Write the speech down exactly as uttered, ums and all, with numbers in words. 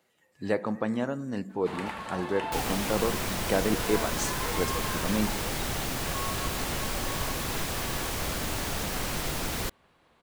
Le acompañaron en el podio Alberto Contador y Cadel Evans, respectivamente.